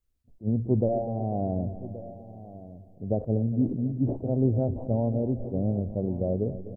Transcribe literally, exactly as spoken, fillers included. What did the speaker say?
tempo da, daquela indu- industrialização americana, tá ligado?